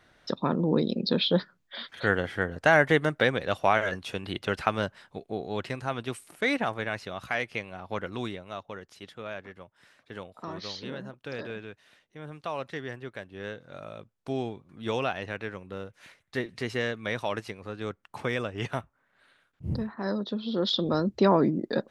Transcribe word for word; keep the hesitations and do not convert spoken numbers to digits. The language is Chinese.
喜欢露营，就是是的，是的，但是这边北美的华人群体，就是他们，我我我听他们就非常非常喜欢 hiking 啊，或者露营啊，或者骑车呀、这种这种啊，活动，因为他是们对对对，对，因为他们到了这边就感觉呃不游览一下这种的这这些美好的景色就亏了一样。对，还有就是什么钓鱼，